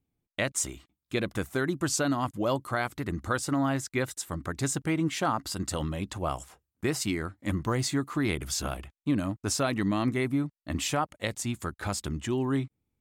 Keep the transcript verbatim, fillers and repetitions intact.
Etsy. Get up to thirty percent off well-crafted and personalized gifts from participating shops until May twelfth. This year, embrace your creative side. You know, the side your mom gave you. And shop Etsy for custom jewelry,